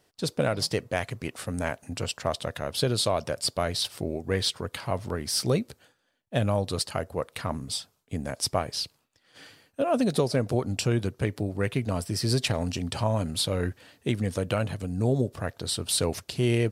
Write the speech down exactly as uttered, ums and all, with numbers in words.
just been able to step back a bit from that and just trust, okay, I've set aside that space for rest, recovery, sleep, and I'll just take what comes in that space. And I think it's also important too that people recognise this is a challenging time. So even if they don't have a normal practice of self-care,